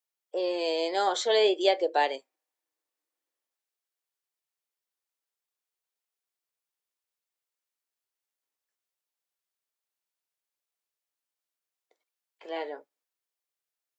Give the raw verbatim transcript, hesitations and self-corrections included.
Eh, no, yo le diría que pare. Claro.